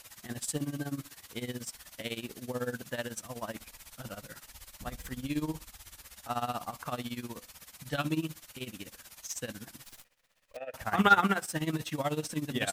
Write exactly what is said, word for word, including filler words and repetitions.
And a synonym is a word that is alike another. Like for you, uh, I'll call you dummy, idiot, synonym. Uh, I'm not. I'm not saying that you are listening to yeah. this